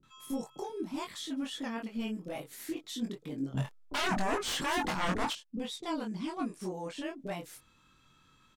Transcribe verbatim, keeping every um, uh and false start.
Voorkom hersenbeschadiging bij fietsende kinderen. Ouders, schoonouders, bestel een helm voor ze bij